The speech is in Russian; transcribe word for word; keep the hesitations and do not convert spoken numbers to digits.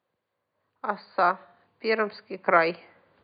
оса пермский край